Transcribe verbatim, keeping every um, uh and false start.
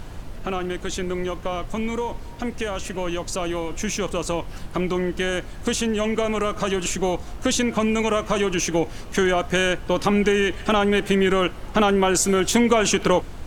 하나님의 크신 능력과 권능으로 함께 하시고 역사하여 주시옵소서. 감독님께 크신 영감을 허락하여 주시고 크신 권능을 허락하여 주시고 교회 앞에 또 담대히 하나님의 비밀을, 하나님 말씀을 증거할 수 있도록